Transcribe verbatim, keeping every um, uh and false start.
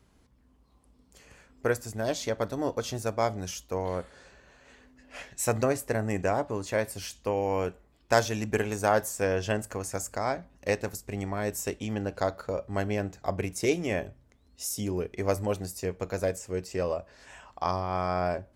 Просто, знаешь, я подумал, очень забавно, что с одной стороны, да, получается, что та же либерализация женского соска, это воспринимается именно как э, момент обретения силы и возможности показать свое тело. А